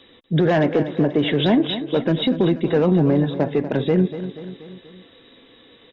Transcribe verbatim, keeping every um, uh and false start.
Durant aquests mateixos anys, la tensió política del moment es va fer present.